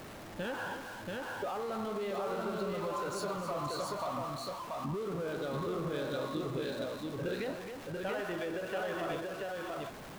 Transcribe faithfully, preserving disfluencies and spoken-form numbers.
হ্যাঁ হ্যাঁ তো আল্লাহ নবী ইবাদতের জন্য বলছে সফান সফান দূর হয়ে যাও দূর হয়ে যাও দূর হয়ে যাও দূর এদেরকে এদের কাড়াই দিবে এদের কাড়াই দিবে এদের কাড়াই পানি